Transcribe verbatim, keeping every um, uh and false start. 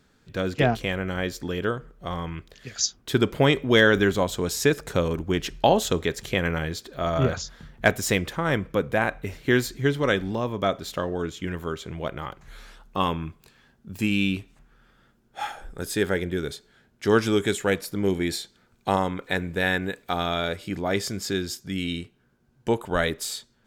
does get yeah. canonized later. Um, yes. To the point where there's also a Sith code, which also gets canonized uh, yes. at the same time. But that here's here's what I love about the Star Wars universe and whatnot. Um, the let's see if I can do this. George Lucas writes the movies, um, and then uh, he licenses the book rights